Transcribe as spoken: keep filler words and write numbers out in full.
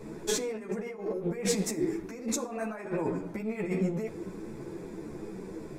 റഷ്യയിൽ എവിടെയോ ഉപേക്ഷിച്ച് തിരിച്ചു വന്നെന്നായിരുന്നു പിന്നീട് ഇതേ